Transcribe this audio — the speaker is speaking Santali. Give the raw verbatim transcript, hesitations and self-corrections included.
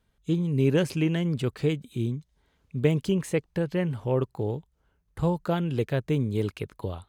ᱤᱧ ᱱᱤᱨᱟᱹᱥ ᱞᱤᱱᱟᱹᱧ ᱡᱚᱠᱷᱮᱡ ᱤᱧ ᱵᱮᱝᱠᱤᱝ ᱥᱮᱠᱴᱚᱨ ᱨᱮᱱ ᱦᱚᱲ ᱠᱚ ᱴᱷᱚᱠ ᱟᱱ ᱞᱮᱠᱟᱛᱮᱧ ᱧᱮᱞ ᱠᱮᱫ ᱠᱚᱣᱟ ᱾